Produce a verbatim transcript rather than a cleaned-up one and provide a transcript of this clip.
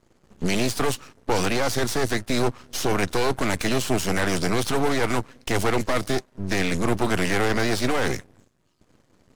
ministros, podría hacerse efectivo, sobre todo con aquellos funcionarios de nuestro gobierno que fueron parte del grupo guerrillero eme diecinueve.